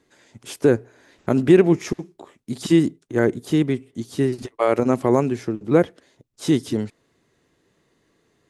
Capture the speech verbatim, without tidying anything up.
İşte hani bir buçuk iki ya iki bir iki civarına falan düşürdüler. iki ikiymiş.